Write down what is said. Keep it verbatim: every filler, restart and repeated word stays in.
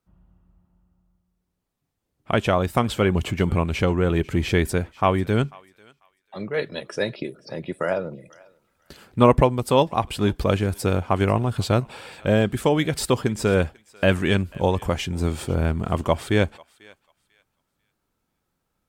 Hi, Charlie. Thanks very much for jumping on the show. Really appreciate it. How are you doing? I'm great, Nick. Thank you. Thank you for having me. Not a problem at all. Absolute pleasure to have you on, like I said. Uh, before we get stuck into everything, all the questions I've, um, I've got for you,